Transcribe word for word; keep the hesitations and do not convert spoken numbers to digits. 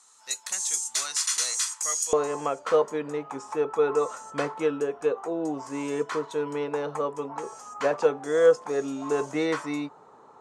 The country boy sweat. Purple in my cup, you need to sip it up. Make it look at Uzi and put your in that hubbing. Got your girl steady, little dizzy.